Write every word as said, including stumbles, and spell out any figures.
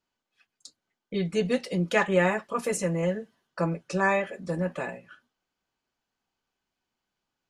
Il débute une carrière professionnelle comme clerc de notaire.